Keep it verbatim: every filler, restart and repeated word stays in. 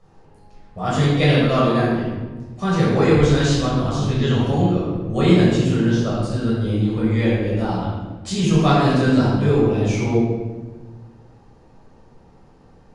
完全 get 不到这个感觉。况且我也不是很喜欢短视频这种风格，我也很清楚的认识到自己的年龄会越来越大了，技术方面的增长对我来说